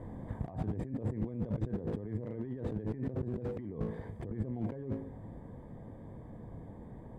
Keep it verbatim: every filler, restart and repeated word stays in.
a setecientos cincuenta pesetas, chorizo Revilla setecientas pesetas kilo, chorizo Moncayo